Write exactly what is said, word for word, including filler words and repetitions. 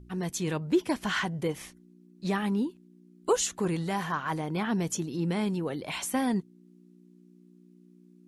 نعمة ربك فحدث، يعني اشكر الله على نعمة الإيمان والإحسان